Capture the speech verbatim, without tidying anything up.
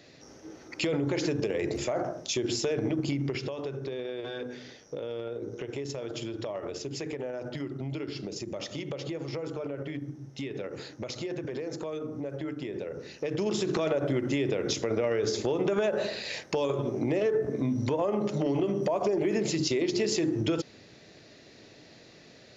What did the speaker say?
Kjo nuk është e drejtë, në fakt, që pse nuk i përshtatet kërkesave qytetarëve, sepse kena natyrë të ndryshme si bashki, bashkia Fusharës ka natyrë tjetër, bashkia e Belenës ka natyrë tjetër, e Durrësit ka natyrë tjetër të shpërndarjes fondeve, po ne bën të mundëm pak të ngritim si çështje se do